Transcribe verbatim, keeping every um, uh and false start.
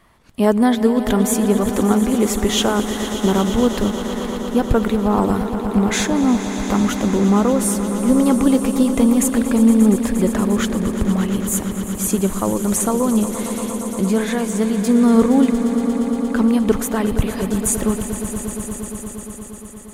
И однажды утром, сидя в автомобиле, спеша на работу, я прогревала машину, потому что был мороз, и у меня были какие-то несколько минут для того, чтобы помолиться. Сидя в холодном салоне, держась за ледяной руль, ко мне вдруг стали приходить строки.